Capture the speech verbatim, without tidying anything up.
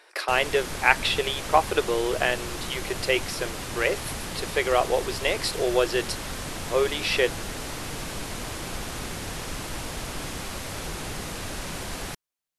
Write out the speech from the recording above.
kind of actually profitable and you could take some breath to figure out what was next? Or was it, holy shit,